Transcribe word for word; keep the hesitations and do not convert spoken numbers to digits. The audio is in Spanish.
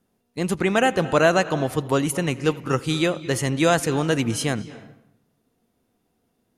En su primera temporada como futbolista en el club rojillo descendió a Segunda División.